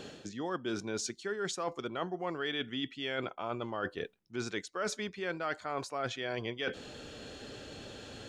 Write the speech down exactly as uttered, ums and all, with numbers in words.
your business, secure yourself with the number one rated V P N on the market. Visit expressvpn.com slash yang and get